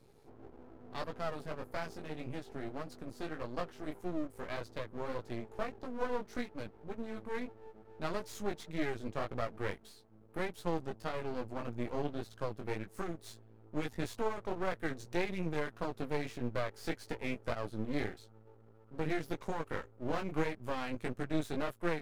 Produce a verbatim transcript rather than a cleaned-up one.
Avocados have a fascinating history, once considered a luxury food for Aztec royalty. Quite the royal treatment, wouldn't you agree? Now let's switch gears and talk about grapes. Grapes hold the title of one of the oldest cultivated fruits, with historical records dating their cultivation back six to eight thousand years. But here's the corker. One grapevine can produce enough grapes